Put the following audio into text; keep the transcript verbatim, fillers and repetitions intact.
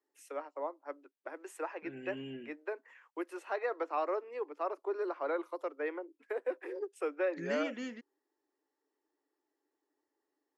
السباحة طبعًا، باحب باحب السباحة جدًا، إمم. جدًا، which is حاجة بتعرّضني وبتعرّض كل اللي حواليّا للخطر دايمًا صدّقني ليه، آه. ليه، ليه؟